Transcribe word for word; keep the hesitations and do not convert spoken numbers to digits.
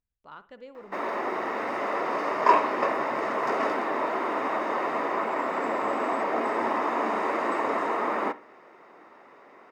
பார்க்கவே ஒரு மாதிரி